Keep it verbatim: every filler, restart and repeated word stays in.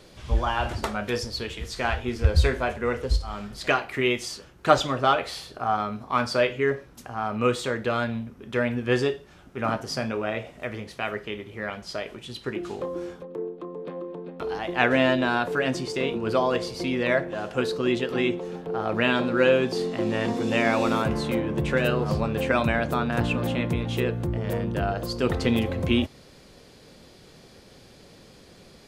The labs and my business associate, Scott, he's a certified podorthist. Um, Scott creates custom orthotics um, on site here. Uh, most are done during the visit. We don't have to send away. Everything's fabricated here on site, which is pretty cool. I, I ran uh, for N C State, was all A C C there, uh, post-collegiately, uh, ran on the roads, and then from there I went on to the trails. I won the Trail Marathon National Championship and uh, still continue to compete.